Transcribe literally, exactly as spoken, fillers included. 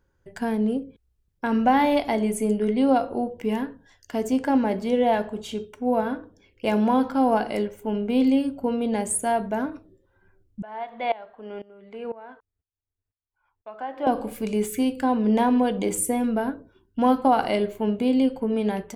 Marekani ambaye alizinduliwa upya katika majira ya kuchipua ya mwaka wa elfu mbili kumi na saba baada ya kununuliwa wakati wa kufilisika mnamo Desemba mwaka wa elfu mbili kumi na tano.